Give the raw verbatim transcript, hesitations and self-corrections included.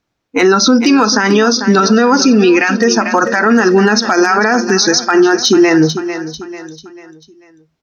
En los últimos años, los nuevos inmigrantes aportaron algunas palabras de su español chileno.